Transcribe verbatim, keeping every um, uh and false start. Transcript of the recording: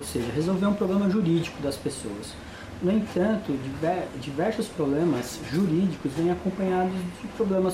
ou seja, resolver um problema jurídico das pessoas. No entanto, diversos problemas jurídicos vêm acompanhados de problemas